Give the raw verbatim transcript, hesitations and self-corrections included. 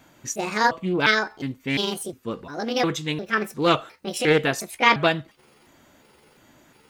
to help you out in fantasy football. Let me know what you think in the comments below. Make sure to hit that subscribe button.